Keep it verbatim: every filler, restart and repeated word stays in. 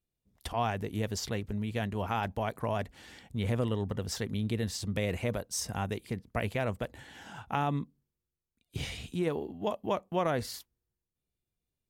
tired that you have a sleep, and when you go and do a hard bike ride and you have a little bit of a sleep, you can get into some bad habits uh, that you can break out of. But um, yeah, what what what I